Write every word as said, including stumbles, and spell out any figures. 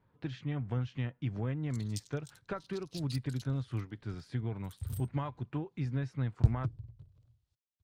вътрешния, външния и военния министър, както и ръководителите на службите за сигурност. От малкото изнесена информация